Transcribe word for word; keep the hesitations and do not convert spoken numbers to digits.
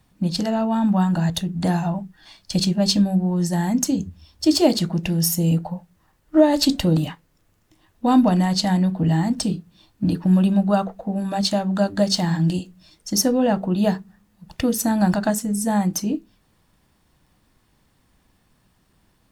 ne kiraba Wambwa ng'atudde awo, kye kiva kimubuuza nti, kiki ekikutuuseeko? Lwaki tolya? Wambwa n'akyanukula nti, ndi ku mulimu gwa kukuuma kya bugagga kyange, sisobola kulya okutuusa nga nkakasizza nti